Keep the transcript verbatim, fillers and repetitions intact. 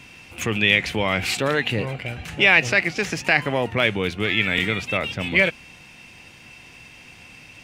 from the ex-wife. Starter kit. Oh, okay. Yeah, it's like it's just a stack of old Playboys, but you know, you got to start somewhere. You gotta